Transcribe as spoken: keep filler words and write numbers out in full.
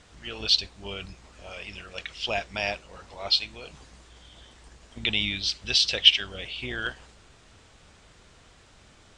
realistic wood, uh, either like a flat matte or a glossy wood. I'm going to use this texture right here.